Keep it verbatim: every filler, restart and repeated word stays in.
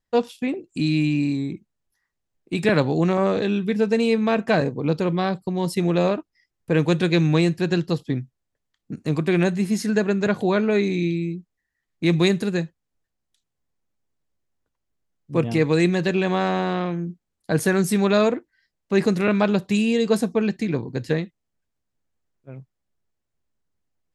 topspin y, y claro, pues uno, el Virtua Tennis es más arcade, pues el otro es más como simulador, pero encuentro que es muy entrete el topspin. Encuentro que no es difícil de aprender a jugarlo y, y es muy entrete, porque Ya. podéis meterle más, al ser un simulador, podéis controlar más los tiros y cosas por el estilo, pues, ¿cachai? Claro.